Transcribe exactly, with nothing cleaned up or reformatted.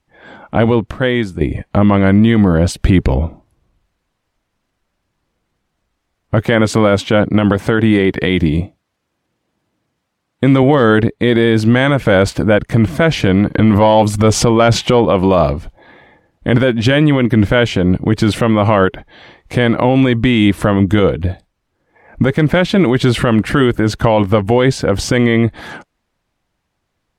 I will praise thee among a numerous people. Arcana Celestia, number thirty-eight eighty. In the Word, it is manifest that confession involves the celestial of love, and that genuine confession, which is from the heart, can only be from good. The confession which is from truth is called the voice of singing,